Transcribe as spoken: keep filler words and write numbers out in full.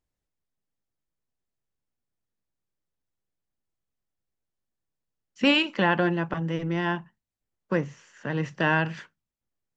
Sí, claro, en la pandemia, pues al estar